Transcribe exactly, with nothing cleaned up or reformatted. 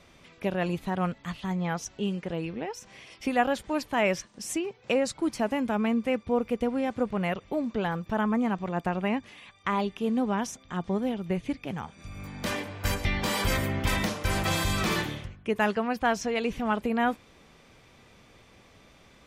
que realizaron hazañas increíbles? Si la respuesta es sí, escucha atentamente porque te voy a proponer un plan para mañana por la tarde al que no vas a poder decir que no. ¿Qué tal? ¿Cómo estás? Soy Alicia Martínez.